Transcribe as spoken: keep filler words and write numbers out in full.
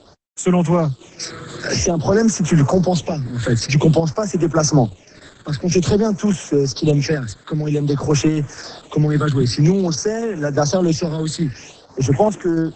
selon toi? C'est un problème si tu ne le compenses pas, en fait. Si tu ne compenses pas ses déplacements. Parce qu'on sait très bien tous euh, ce qu'il aime faire, comment il aime décrocher, comment il va jouer. Si nous, on le sait, l'adversaire le saura aussi. Et je pense que